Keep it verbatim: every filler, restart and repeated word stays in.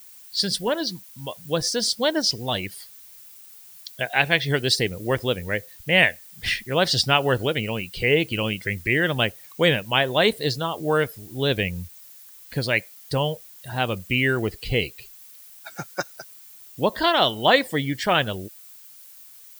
since when is was this when is life? I've actually heard this statement: worth living, right? Man, your life's just not worth living. You don't eat cake, you don't eat drink beer, and I'm like, wait a minute, my life is not worth living because I don't have a beer with cake. What kind of life are you trying to?